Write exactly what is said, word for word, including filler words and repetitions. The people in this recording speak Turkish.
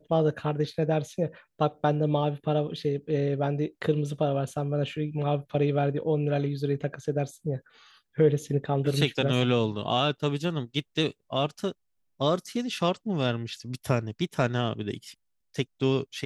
bazı kardeşine dersin ya, bak bende mavi para şey e, bende kırmızı para var, sen bana şu mavi parayı ver diye on lirayla yüz lirayı takas edersin ya. Öyle seni kandırmış Gerçekten biraz. öyle oldu. Aa, tabii canım, gitti artı artı yedi şart mı vermişti bir tane? Bir tane abi de iki, tek de o şey